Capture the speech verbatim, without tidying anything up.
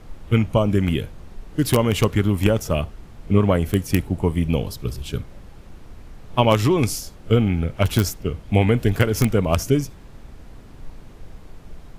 În pandemie, câți oameni și-au pierdut viața în urma infecției cu covid nouăsprezece? Am ajuns în acest moment în care suntem astăzi?